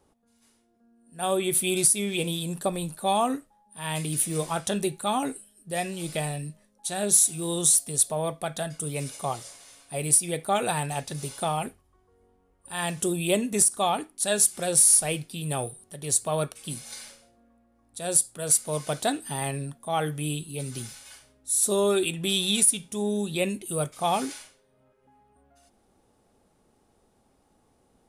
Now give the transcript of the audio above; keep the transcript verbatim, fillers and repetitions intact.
Now if you receive any incoming call and if you attend the call, then you can just use this power button to end call. I receive a call and attend the call. And to end this call, just press side key now, that is power key. Just press power button and call be ending. So it will be easy to end your call.